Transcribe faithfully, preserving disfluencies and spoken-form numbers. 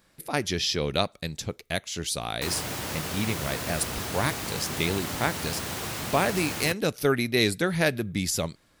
If I just showed up and took exercise and eating right as practice, daily practice, by the end of thirty days, there had to be some